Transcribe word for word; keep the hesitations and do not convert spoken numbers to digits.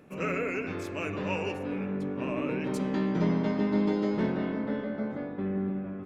Hält mein Aufenthalt.